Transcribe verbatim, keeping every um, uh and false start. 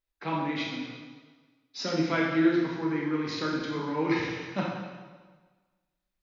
combination of seventy-five years before they really started to erode.